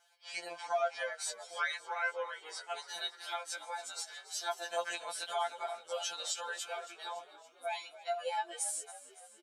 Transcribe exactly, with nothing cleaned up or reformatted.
Hidden projects, quiet rivalries, unintended consequences, stuff that nobody wants to talk about. Those are the stories we gotta be telling. Right, and we have this